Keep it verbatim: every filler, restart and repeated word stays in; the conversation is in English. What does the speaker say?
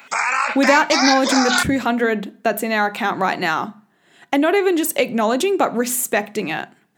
without acknowledging the two hundred that's in our account right now. And not even just acknowledging, but respecting it.